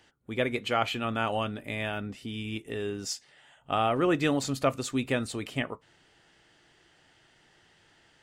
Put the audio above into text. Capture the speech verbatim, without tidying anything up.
we got to get Josh in on that one, and he is uh, really dealing with some stuff this weekend, so we can't. Re-